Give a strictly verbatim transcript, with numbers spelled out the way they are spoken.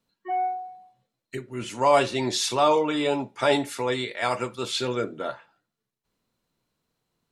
It was rising slowly and painfully out of the cylinder.